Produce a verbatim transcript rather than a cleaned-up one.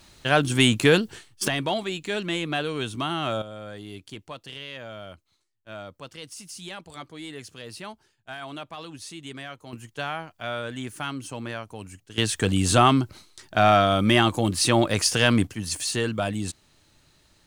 du véhicule. C'est un bon véhicule, mais malheureusement, euh, qui n'est pas très, euh, euh, pas très titillant pour employer l'expression. Euh, on a parlé aussi des meilleurs conducteurs. Euh, les femmes sont meilleures conductrices que les hommes, euh, mais en conditions extrêmes et plus difficiles, ben, les